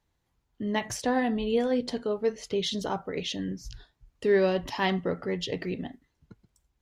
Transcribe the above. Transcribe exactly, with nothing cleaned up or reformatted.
Nexstar immediately took over the station's operations through a time brokerage agreement.